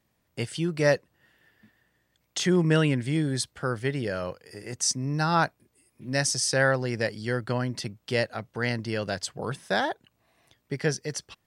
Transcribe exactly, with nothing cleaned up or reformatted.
if you get two million views per video, it's not necessarily that you're going to get a brand deal that's worth that, because it's